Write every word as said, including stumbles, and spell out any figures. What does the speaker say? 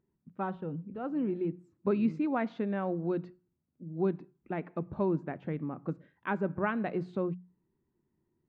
fashion. It doesn't relate. But you see why Chanel would would like oppose that trademark, because as a brand that is so